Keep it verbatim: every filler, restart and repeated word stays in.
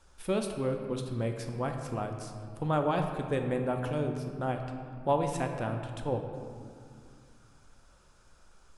First work was to make some wax lights, for my wife could then mend our clothes at night, while we sat down to talk.